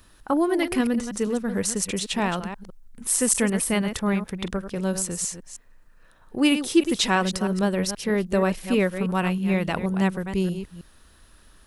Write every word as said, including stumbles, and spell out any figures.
A woman had come in to deliver her sister's child, sister in a sanatorium for tuberculosis. We to keep the child until the mother is cured, though I fear from what I hear that will never be.